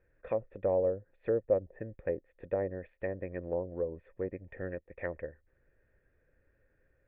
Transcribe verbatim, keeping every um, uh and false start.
Cost a dollar, served on tin plates to diners standing in long rows waiting turn at the counter.